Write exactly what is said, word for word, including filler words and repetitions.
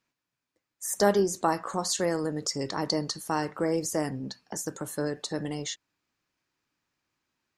Studies by Crossrail Limited identified Gravesend as the preferred termination.